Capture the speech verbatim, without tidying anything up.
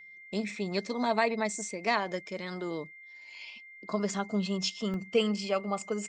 Enfim, eu tô numa vibe mais sossegada, querendo conversar com gente que entende de algumas coisas